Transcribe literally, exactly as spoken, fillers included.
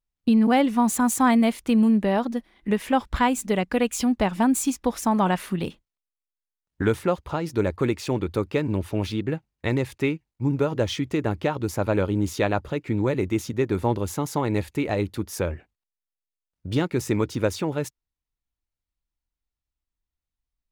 InWell vend cinq cents N F T Moonbird, le floor price de la collection perd vingt-six pour cent dans la foulée. Le floor price de la collection de tokens non fongibles, N F T, Moonbird a chuté d'un quart de sa valeur initiale après qu'InWell ait décidé de vendre cinq cents N F T à elle toute seule. Bien que ses motivations restent